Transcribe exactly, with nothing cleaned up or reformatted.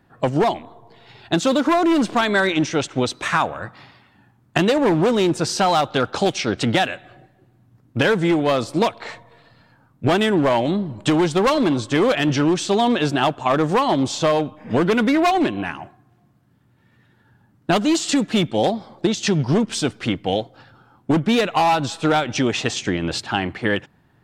of Rome. And so the Herodians' primary interest was power, and they were willing to sell out their culture to get it. Their view was, look, when in Rome, do as the Romans do, and Jerusalem is now part of Rome, so we're going to be Roman now. Now, these two people, these two groups of people, would be at odds throughout Jewish history in this time period.